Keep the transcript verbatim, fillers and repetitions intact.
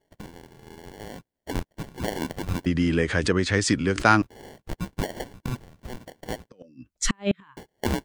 ดีๆเลยใครจะไปใช้สิทธิ์เลือกตั้งใช่ค่ะ